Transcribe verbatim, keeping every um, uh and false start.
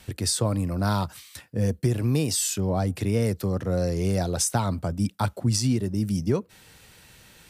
perché Sony non ha eh, permesso ai creator e alla stampa di acquisire dei video.